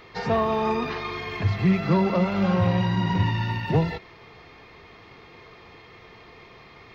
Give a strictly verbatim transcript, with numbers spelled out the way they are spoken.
So, as we go along, walk